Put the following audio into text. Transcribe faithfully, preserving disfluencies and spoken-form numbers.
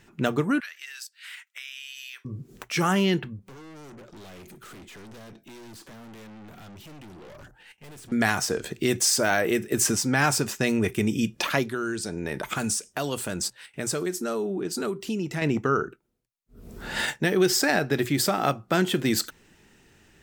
Now, Garuda is a giant bird-like creature that is found in um, Hindu lore, and it's massive. It's uh, it, it's this massive thing that can eat tigers and it hunts elephants, and so it's no it's no teeny tiny bird. Now, it was said that if you saw a bunch of these